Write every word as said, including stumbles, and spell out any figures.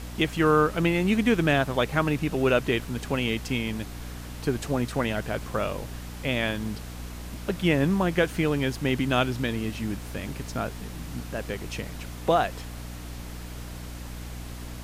if you're, I mean, and you can do the math of like how many people would update from the twenty eighteen to the twenty twenty iPad Pro, and again, my gut feeling is maybe not as many as you would think. It's not that big a change, but